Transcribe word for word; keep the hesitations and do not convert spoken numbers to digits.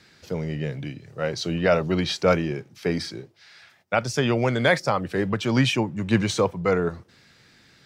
feeling again, do you, right? So you gotta really study it, face it. Not to say you'll win the next time you face it, but at least you'll, you'll give yourself a better